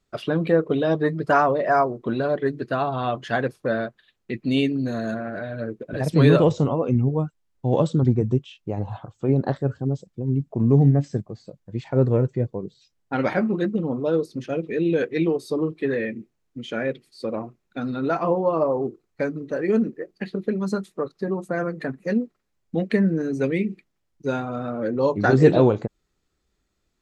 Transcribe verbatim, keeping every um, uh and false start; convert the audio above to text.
افلام كده كلها الريت بتاعها واقع، وكلها الريت بتاعها مش عارف آه، اتنين آه، آه، انت عارف اسمه ايه النقطه ده. اصلا اه ان هو هو اصلا ما بيجددش، يعني حرفيا اخر خمس افلام ليه كلهم نفس القصه، مفيش حاجه اتغيرت فيها خالص. انا بحبه جدا والله، بس مش عارف ايه اللي ايه اللي وصله لكده يعني. مش عارف الصراحه. كان لا هو كان تقريبا اخر فيلم مثلا اتفرجت له فعلا كان حلو. ممكن زميج، ذا اللي هو بتاع الجزء القرد. الاول كان